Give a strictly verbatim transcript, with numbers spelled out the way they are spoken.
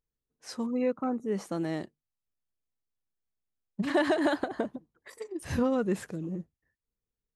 そういう感じでしたね。そうですかね。